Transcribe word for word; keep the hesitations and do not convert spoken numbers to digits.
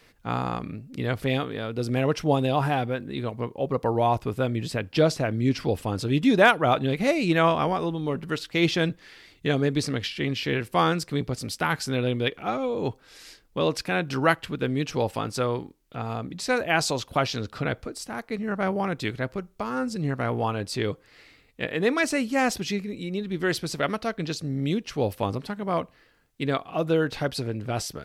Um, you know, family, you know, it doesn't matter which one, they all have it. You can open up a Roth with them. You just have, just have mutual funds. So if you do that route and you're like, hey, you know, I want a little bit more diversification, you know, maybe some exchange traded funds. Can we put some stocks in there? They're gonna be like, oh, well, it's kind of direct with a mutual fund. So um, you just have to ask those questions. Could I put stock in here if I wanted to? Could I put bonds in here if I wanted to? And they might say yes, but you you need to be very specific. I'm not talking just mutual funds. I'm talking about, you know, other types of investment.